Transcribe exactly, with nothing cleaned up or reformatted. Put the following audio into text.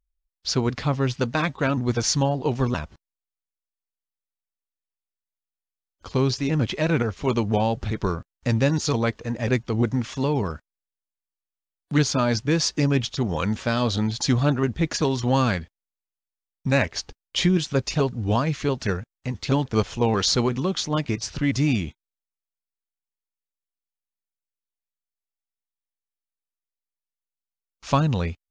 so it covers the background with a small overlap. Close the image editor for the wallpaper, and then select and edit the wooden floor. Resize this image to one thousand two hundred pixels wide. Next, choose the Tilt Y filter, and tilt the floor so it looks like it's three D. Finally,